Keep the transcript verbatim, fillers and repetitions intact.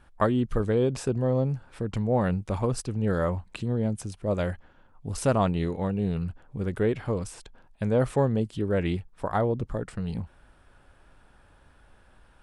"Are ye purveyed?" said Merlin, "for tomorn the host of Nero, King Rience's brother, will set on you or noon with a great host, and therefore make ye ready, for I will depart from you."